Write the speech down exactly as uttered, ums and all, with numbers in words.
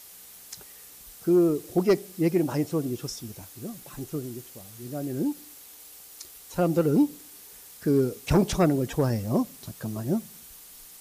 그 고객 얘기를 많이 들어주는 게 좋습니다. 그죠? 많이 들어주는 게 좋아. 왜냐하면은 사람들은 그 경청하는 걸 좋아해요. 잠깐만요.